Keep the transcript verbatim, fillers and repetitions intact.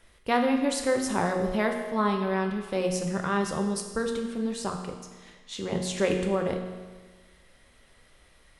Gathering her skirts higher, with hair flying around her face and her eyes almost bursting from their sockets, she ran straight toward it.